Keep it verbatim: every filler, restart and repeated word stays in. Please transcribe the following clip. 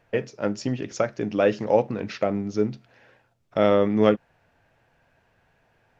an ziemlich exakt den gleichen Orten entstanden sind. Ähm, nur halt